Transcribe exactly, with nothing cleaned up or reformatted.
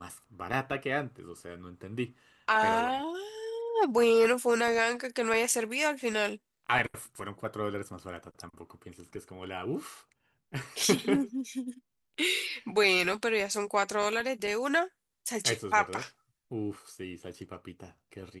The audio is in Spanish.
más barata que antes, o sea, no entendí. Pero bueno, Ah, bueno, fue una ganga que no haya servido al final. a ver, fueron cuatro dólares más barata, tampoco piensas que es como la uff. Bueno, pero ya son cuatro dólares de una Eso es salchipapa. verdad. Uf, sí, salchipapita, qué rico.